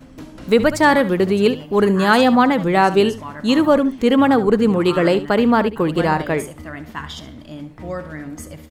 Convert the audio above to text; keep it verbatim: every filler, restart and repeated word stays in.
விபச்சார விடுதியில் ஒரு நியாயமான விழாவில் இருவரும் திருமண உறுதிமொழிகளை பரிமாறிக் கொள்கிறார்கள்.